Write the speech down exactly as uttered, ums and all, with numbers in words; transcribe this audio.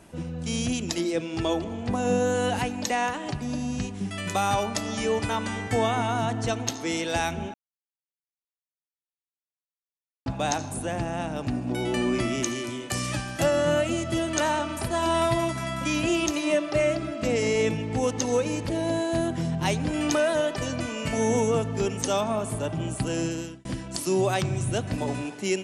Kỷ niệm mộng mơ anh đã đi, bao nhiêu năm qua chẳng về làng bạc ra mùi. Ơi thương làm sao kỷ niệm êm đềm của tuổi thơ, anh mơ từng mùa cơn gió giật dữ. Dù anh giấc mộng thiên